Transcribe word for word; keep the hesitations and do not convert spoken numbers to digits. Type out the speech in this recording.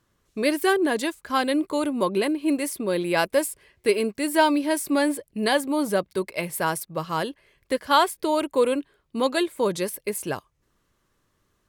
Mirza Najaf خانن کوٚر مۄغلن ہندِس مٲلیاتس تہٕ انتظامیہس منٛز نظم و ضبطُک احساس بحال تہٕ خاص طور کوٚرُن مۄغل فوجس اصلاح۔